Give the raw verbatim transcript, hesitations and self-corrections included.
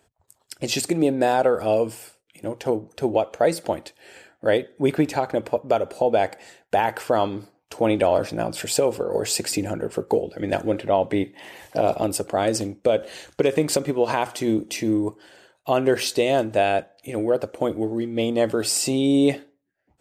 It's just going to be a matter of, you know, to to what price point, right? We could be talking about a pullback back from twenty dollars an ounce for silver or sixteen hundred dollars for gold. I mean, that wouldn't at all be uh, unsurprising. But but I think some people have to to understand that, you know, we're at the point where we may never see